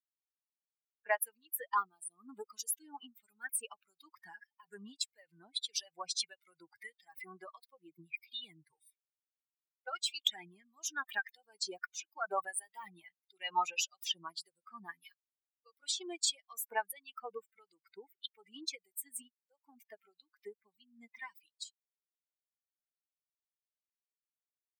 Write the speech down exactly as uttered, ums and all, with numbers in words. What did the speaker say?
Pracownicy Amazon wykorzystują informacje o produktach, aby mieć pewność, że właściwe produkty trafią do odpowiednich klientów. To ćwiczenie można traktować jak przykładowe zadanie, które możesz otrzymać do wykonania. Poprosimy Cię o sprawdzenie kodów produktów i podjęcie decyzji, dokąd te produkty powinny trafić.